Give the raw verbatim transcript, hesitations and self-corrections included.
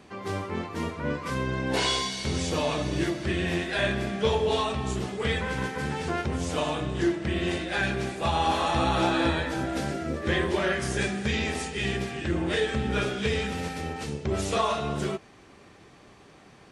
Push on U P and go on to win. Push on U P and fight. Bayworks and thieves keep you in the lead. Push on to